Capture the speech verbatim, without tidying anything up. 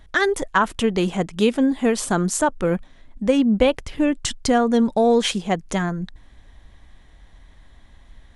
And after they had given her some supper, they begged her to tell them all she had done.